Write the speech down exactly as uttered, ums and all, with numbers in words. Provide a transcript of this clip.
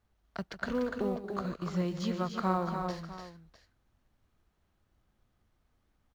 Открой окко и зайди в аккаунт.